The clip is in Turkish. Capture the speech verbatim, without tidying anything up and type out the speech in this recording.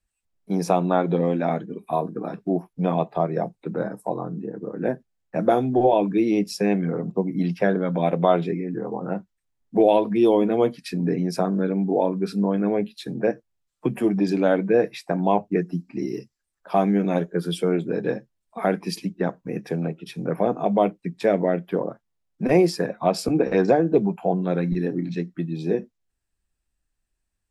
İnsanlar da öyle algılar. Uh ne atar yaptı be falan diye böyle. Ya ben bu algıyı hiç sevmiyorum. Çok ilkel ve barbarca geliyor bana. Bu algıyı oynamak için de, insanların bu algısını oynamak için de bu tür dizilerde işte mafya tikliği, kamyon arkası sözleri, artistlik yapmayı tırnak içinde falan abarttıkça abartıyorlar. Neyse, aslında Ezel de bu tonlara girebilecek bir dizi.